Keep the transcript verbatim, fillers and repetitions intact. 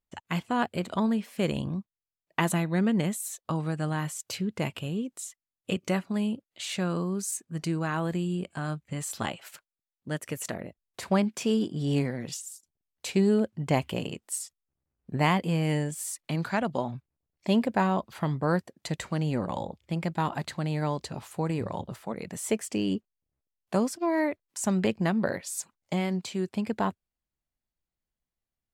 I thought it only fitting, as I reminisce over the last two decades, it definitely shows the duality of this life. Let's get started. twenty years, two decades. That is incredible. Think about from birth to twenty-year-old. Think about a twenty-year-old to a forty-year-old, a forty to sixty. Those are some big numbers. And to think about